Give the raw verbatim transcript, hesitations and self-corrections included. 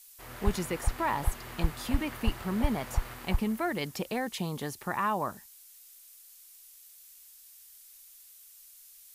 which is expressed in cubic feet per minute and converted to air changes per hour.